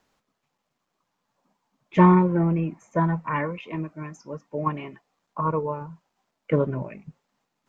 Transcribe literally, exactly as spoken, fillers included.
John Looney, son of Irish immigrants, was born in Ottawa, Illinois.